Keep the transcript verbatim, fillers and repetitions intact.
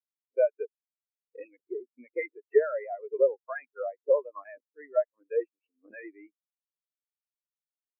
said that in the, in the case of Jerry, I was a little franker. I told him I had three recommendations from the Navy.